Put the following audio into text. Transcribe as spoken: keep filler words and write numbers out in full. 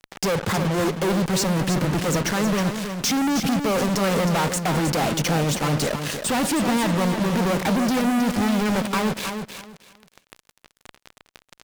probably eighty percent of the people, because I try and bring two new people into my inbox every day to try and respond to. So I feel bad when, when people are like, I've been DMing you for a year, I'm like, I,